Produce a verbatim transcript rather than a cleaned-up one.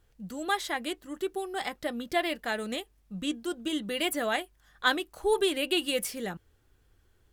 দু মাস আগে ত্রুটিপূর্ণ একটা মিটারের কারণে বিদ্যুৎ বিল বেড়ে যাওয়ায় আমি খুবই রেগে গিয়েছিলাম।